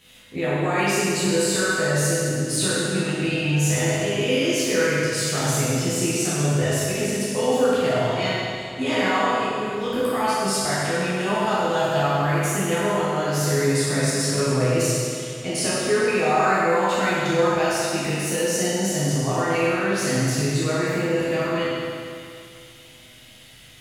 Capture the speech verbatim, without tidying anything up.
you know, rising to the surface in certain human beings. And it, it is very distressing to see some of this because it's overkill. And, you know, you look across the spectrum, you know how the left operates. They never want to let a serious crisis go to waste. And so here we are, and we're all trying to do our best to be good citizens and to love our neighbors and to do everything that the government